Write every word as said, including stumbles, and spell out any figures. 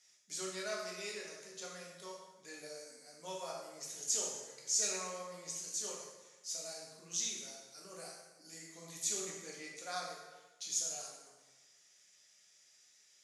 Bisognerà vedere l'atteggiamento della nuova amministrazione, perché se la nuova amministrazione sarà inclusiva, allora le condizioni per rientrare ci saranno.